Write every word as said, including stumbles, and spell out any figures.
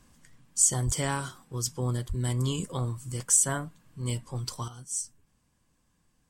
Santerre was born at Magny-en-Vexin, near Pontoise.